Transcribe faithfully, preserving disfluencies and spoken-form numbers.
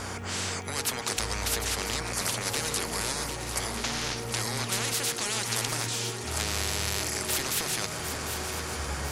הוא עצמו כתב על נושאים שונים, אנחנו יודעים את זה, הוא היה מאוד איש אסכולות ממש, פילוסופיות.